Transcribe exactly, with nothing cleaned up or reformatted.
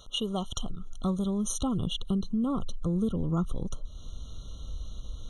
She left him, a little astonished and not a little ruffled.